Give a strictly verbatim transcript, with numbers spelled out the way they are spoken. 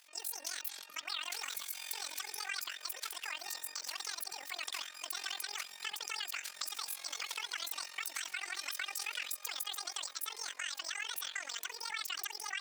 You've seen the ads, but where are the real answers? Tune in to W D N Y Extra as we cut to the core of the issues and hear what the candidates can do for North Dakota. Lieutenant Governor Tammy North, Congressman Kelly Armstrong, face-to-face in the North Dakota Governor's Debate, brought to you by the Fargo Moorhead West Fargo Chamber of Commerce. Join us Thursday, May thirtieth at seven p m live from the Outlaw Event Center, only on W D N Y Extra and W D N Y